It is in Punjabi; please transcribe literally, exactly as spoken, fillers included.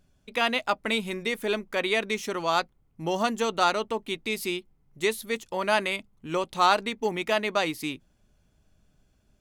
ਰਾਧਿਕਾ ਨੇ ਆਪਣੀ ਹਿੰਦੀ ਫਿਲਮ ਕਰੀਅਰ ਦੀ ਸ਼ੁਰੂਆਤ 'ਮੋਹਨਜਜੋਦਾਰੋ' ਤੋਂ ਕੀਤੀ ਸੀ, ਜਿਸ ਵਿੱਚ ਉਨ੍ਹਾਂ ਨੇ ਲੋਥਾਰ ਦੀ ਭੂਮਿਕਾ ਨਿਭਾਈ ਸੀ।